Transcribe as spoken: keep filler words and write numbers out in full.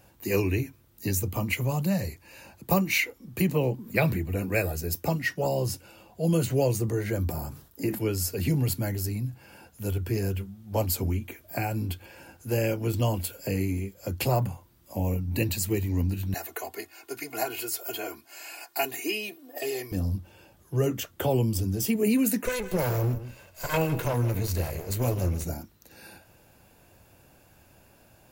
The oldie is the Punch of our day. Punch, people, young people don't realise this, Punch was, almost was the British Empire. It was a humorous magazine that appeared once a week, and there was not a, a club or a dentist's waiting room that didn't have a copy, but people had it at home. And he, A A. Milne, wrote columns in this. He, he was the Craig Brown, Alan Coren of his day, as well known as that.